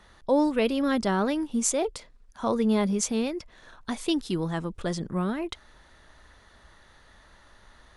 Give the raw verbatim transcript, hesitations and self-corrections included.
"All ready, my darling," he said, holding out his hand. "I think you will have a pleasant ride."